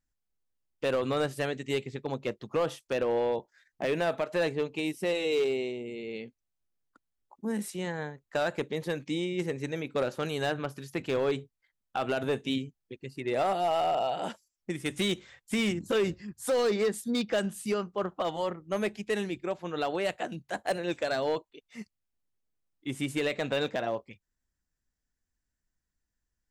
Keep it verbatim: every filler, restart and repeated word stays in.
pero no necesariamente tiene que ser como que a tu crush, pero hay una parte de la canción que dice, ¿cómo decía? Cada que pienso en ti se enciende mi corazón y nada es más triste que hoy hablar de ti. Me quedé así de, ¡ah! Y dice, sí, sí, soy, soy, es mi canción, por favor, no me quiten el micrófono, la voy a cantar en el karaoke. Y sí, sí, la he cantado en el karaoke.